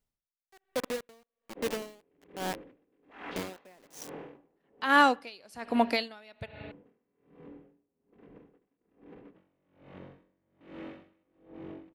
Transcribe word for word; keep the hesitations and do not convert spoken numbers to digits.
Ah, ok, o sea, como que él no había perdido.